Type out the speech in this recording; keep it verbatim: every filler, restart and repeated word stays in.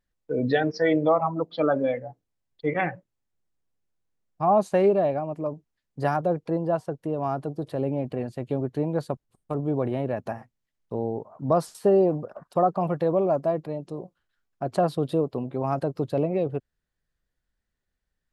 तो उज्जैन से इंदौर हम लोग चला जाएगा। ठीक है। हाँ सही रहेगा, मतलब जहाँ तक ट्रेन जा सकती है वहां तक तो चलेंगे ट्रेन से, क्योंकि ट्रेन का सफर भी बढ़िया ही रहता है। तो बस से थोड़ा कंफर्टेबल रहता है ट्रेन तो। अच्छा सोचे हो तुम कि वहां तक तो चलेंगे फिर।